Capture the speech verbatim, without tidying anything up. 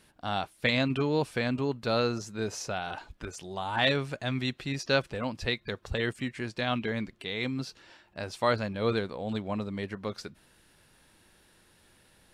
Uh, FanDuel, FanDuel does this uh, this live M V P stuff. They don't take their player futures down during the games. As far as I know, they're the only one of the major books that